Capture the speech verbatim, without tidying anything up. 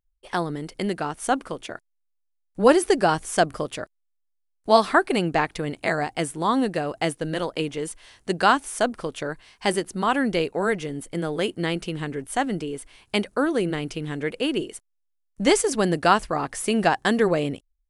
element in the goth subculture. What is the goth subculture? While hearkening back to an era as long ago as the Middle Ages, the goth subculture has its modern-day origins in the late nineteen seventies and early nineteen eighties. This is when the goth rock scene got underway in